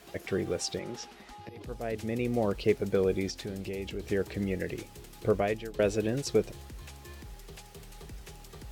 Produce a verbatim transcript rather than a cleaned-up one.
directory listings. They provide many more capabilities to engage with your community. Provide your residents with